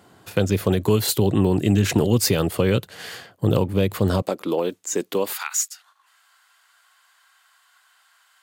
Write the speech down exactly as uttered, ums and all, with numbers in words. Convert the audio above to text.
wenn sie von den Golfstaaten und Indischen Ozean feuert und auch weg von Hapag-Lloyd sind dort fast.